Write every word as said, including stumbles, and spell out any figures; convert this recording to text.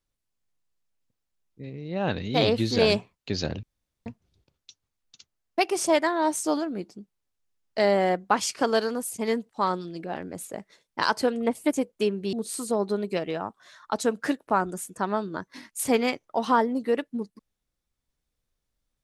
E, Yani iyi, güzel, Keyifli. güzel. Peki şeyden rahatsız olur muydun? Ee, başkalarının senin puanını görmesi. Ya atıyorum nefret ettiğin bir mutsuz olduğunu görüyor. Atıyorum kırk puandasın, tamam mı? Seni o halini görüp mutlu